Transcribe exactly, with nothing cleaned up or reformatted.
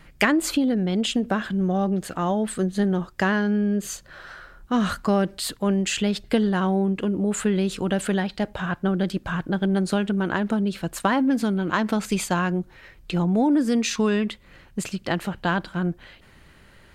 Ganz viele Menschen wachen morgens auf und sind noch ganz, ach Gott, und schlecht gelaunt und muffelig oder vielleicht der Partner oder die Partnerin. Dann sollte man einfach nicht verzweifeln, sondern einfach sich sagen, die Hormone sind schuld. Es liegt einfach daran,